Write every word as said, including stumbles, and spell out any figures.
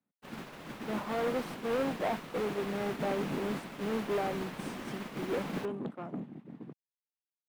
The hall was named after the nearby East Midlands city of Lincoln.